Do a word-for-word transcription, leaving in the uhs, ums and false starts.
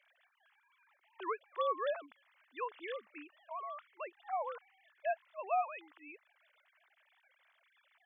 This program, you'll hear beats on our flight tower. That's allowing these